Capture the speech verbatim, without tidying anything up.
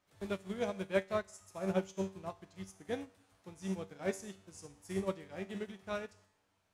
In der Früh haben wir werktags zweieinhalb Stunden nach Betriebsbeginn von sieben Uhr dreißig bis um zehn Uhr die Reingemöglichkeit.